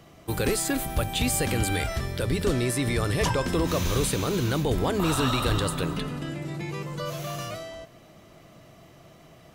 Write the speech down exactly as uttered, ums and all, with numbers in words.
वो करे सिर्फ पच्चीस सेकंड्स में, तभी तो नेज़िवियन है डॉक्टरों का भरोसेमंद नंबर वन नेज़ल डिकंजस्टेंट।